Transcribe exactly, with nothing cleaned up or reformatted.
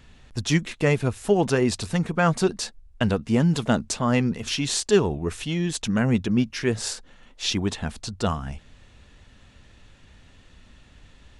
The Duke gave her four days to think about it, and at the end of that time, if she still refused to marry Demetrius, she would have to die.